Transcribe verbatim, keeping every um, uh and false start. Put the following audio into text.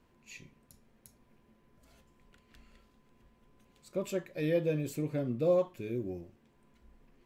ci. Skoczek E jeden jest ruchem do tyłu.